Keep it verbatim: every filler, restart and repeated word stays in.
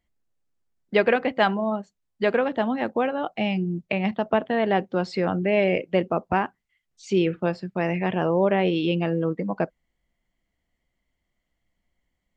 Yo creo que estamos, yo creo que estamos de acuerdo en, en esta parte de la actuación de, del papá. Sí, fue, se fue desgarradora y en el último